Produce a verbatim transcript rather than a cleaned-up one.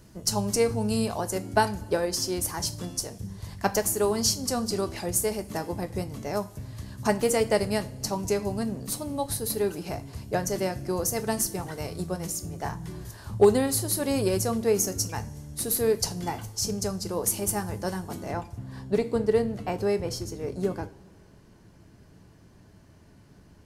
정재홍이 어젯밤 열 시 사십 분쯤 갑작스러운 심정지로 별세했다고 발표했는데요. 관계자에 따르면 정재홍은 손목 수술을 위해 연세대학교 세브란스 병원에 입원했습니다. 오늘 수술이 예정돼 있었지만 수술 전날 심정지로 세상을 떠난 건데요. 누리꾼들은 애도의 메시지를 이어가고